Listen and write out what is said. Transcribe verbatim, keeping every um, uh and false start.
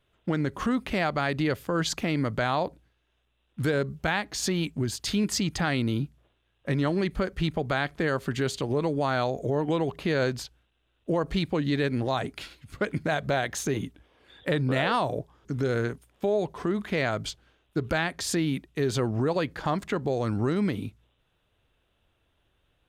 when the crew cab idea first came about, the back seat was teensy tiny, and you only put people back there for just a little while, or little kids, or people you didn't like, put in that back seat. And right. now the full crew cabs, the back seat is a really comfortable and roomy.